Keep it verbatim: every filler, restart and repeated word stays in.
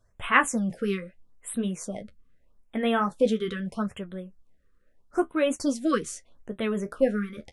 Passing queer, Smee said, and they all fidgeted uncomfortably. Hook raised his voice, but there was a quiver in it.